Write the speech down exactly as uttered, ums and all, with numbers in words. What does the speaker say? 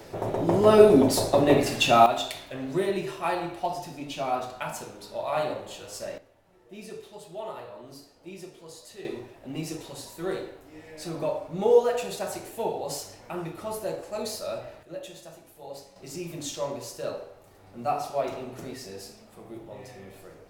Loads of negative charge and really highly positively charged atoms, or ions should I say. These are plus one ions, these are plus two, and these are plus three. So we've got more electrostatic force, and because they're closer, the electrostatic force is even stronger still. And that's why it increases for group one, two, and three.